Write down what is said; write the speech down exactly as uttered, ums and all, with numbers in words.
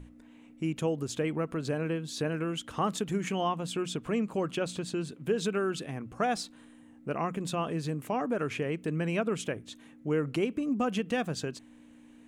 He told the state representatives, senators, constitutional officers, Supreme Court justices, visitors, and press that Arkansas is in far better shape than many other states, where gaping budget deficits